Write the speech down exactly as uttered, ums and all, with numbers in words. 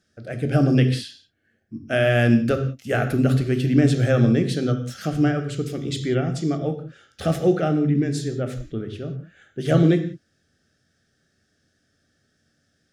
Ik heb helemaal niks. En dat, ja, toen dacht ik, weet je, die mensen hebben helemaal niks. En dat gaf mij ook een soort van inspiratie. Maar ook, het gaf ook aan hoe die mensen zich daar voelden, weet je wel. Dat je helemaal niks...